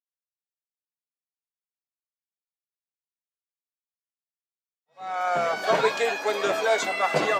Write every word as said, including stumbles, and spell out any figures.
On va fabriquer une pointe de flèche à partir